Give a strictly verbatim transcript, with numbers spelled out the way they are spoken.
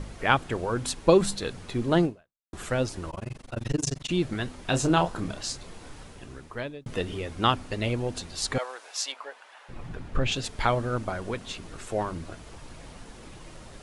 afterwards boasted to Lenglet Fresnoy of his achievement as an alchemist, and regretted that he had not been able to discover the secret of the precious powder by which he performed